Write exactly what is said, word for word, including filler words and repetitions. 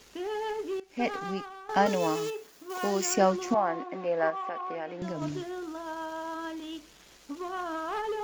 Hedwig Anwar ko Xiaochuan Nela Satyalingam.